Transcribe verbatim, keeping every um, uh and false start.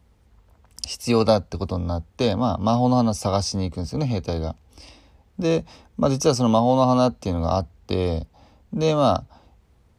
必要だってことになって、まあ、魔法の花探しに行くんですよね、兵隊が。で、まあ、実はその魔法の花っていうのがあって、で、まあ、